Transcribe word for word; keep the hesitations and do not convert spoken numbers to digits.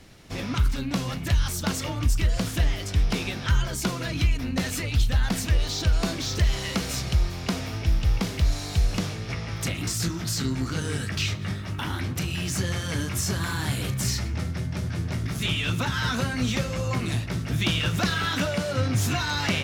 Wir machten nur das, was uns gefällt, gegen alles oder jeden, der sich dazwischen stellt. Denkst du zurück an diese Zeit? Wir waren jung, wir waren frei.